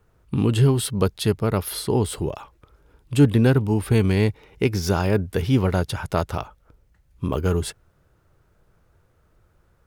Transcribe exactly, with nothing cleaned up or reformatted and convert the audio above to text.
مجھے اس بچے پر افسوس ہوا جو ڈنر بوفے میں ایک زائد دہی وڈا چاہتا تھا مگر اسے